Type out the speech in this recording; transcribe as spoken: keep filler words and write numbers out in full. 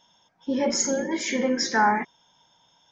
He had seen the shooting star.